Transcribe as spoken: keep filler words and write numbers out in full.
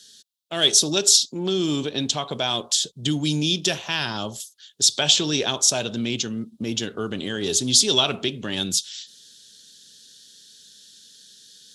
All right, so let's move and talk about, do we need to have, especially outside of the major, major urban areas, and you see a lot of big brands